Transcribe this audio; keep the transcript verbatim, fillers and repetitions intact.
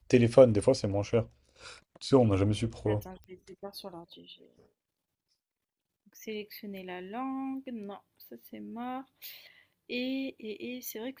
Téléphone, des fois, c'est moins cher. Tu sais, on n'a jamais su pourquoi. Attends, je vais essayer de voir sur l'ordi. j'ai- Donc, sélectionner la langue. Non, ça c'est mort. Et, et, et c'est vrai que